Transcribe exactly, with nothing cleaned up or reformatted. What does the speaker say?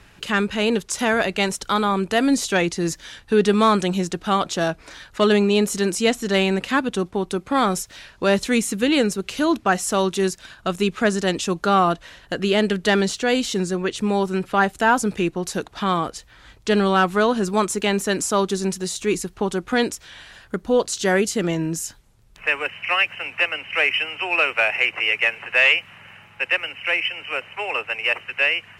campaign of terror against unarmed demonstrators who are demanding his departure, following the incidents yesterday in the capital, Port-au-Prince, where three civilians were killed by soldiers of the Presidential Guard at the end of demonstrations in which more than five thousand people took part. General Avril has once again sent soldiers into the streets of Port-au-Prince, reports Jerry Timmins. There were strikes and demonstrations all over Haiti again today. The demonstrations were smaller than yesterday,